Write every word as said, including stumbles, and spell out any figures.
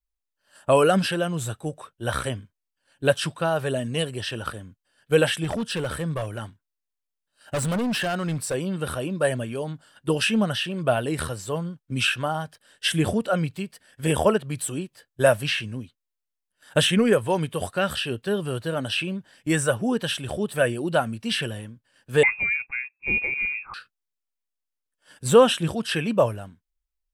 העולם שלנו זקוק לכם, לתשוקה ולאנרגיה שלכם, ולשליחות שלכם בעולם. הזמנים שאנו נמצאים וחיים בהם היום דורשים אנשים בעלי חזון, משמעת, שליחות אמיתית ויכולת ביצועית להביא שינוי. השינוי יבוא מתוך כך שיותר ויותר אנשים יזהו את השליחות והייעוד האמיתי שלהם, ו... זו השליחות שלי בעולם.